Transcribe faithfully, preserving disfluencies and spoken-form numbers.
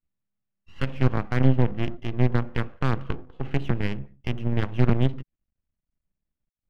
Sakura Alizadeh est née d'un père peintre professionnel et d'une mère violoniste et compositrice.